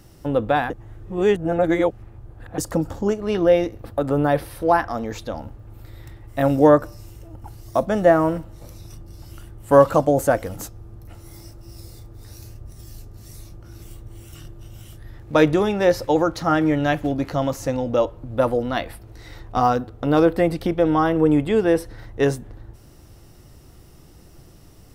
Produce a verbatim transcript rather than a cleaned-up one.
on the back. Is completely lay the knife flat on your stone and work up and down for a couple of seconds. By doing this over time, your knife will become a single be bevel knife. Uh, another thing to keep in mind when you do this is